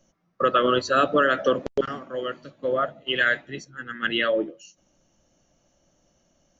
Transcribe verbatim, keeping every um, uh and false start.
Protagonizada por el actor cubano Roberto Escobar y la actriz Ana María Hoyos.